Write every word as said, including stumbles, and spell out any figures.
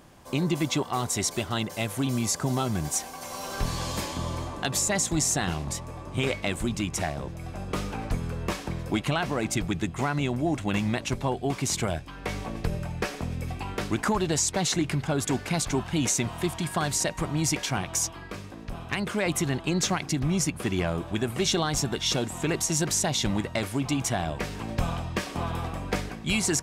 individual artists behind every musical moment. Obsessed with sound, hear every detail. We collaborated with the Grammy Award-winning Metropole Orchestra, recorded a specially composed orchestral piece in fifty-five separate music tracks, and created an interactive music video with a visualizer that showed Philips' obsession with every detail. Users